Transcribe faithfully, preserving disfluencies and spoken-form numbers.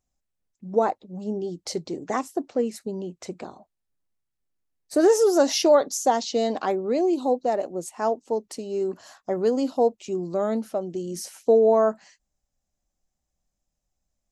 what we need to do. That's the place we need to go. So this was a short session. I really hope that it was helpful to you. I really hoped you learned from these four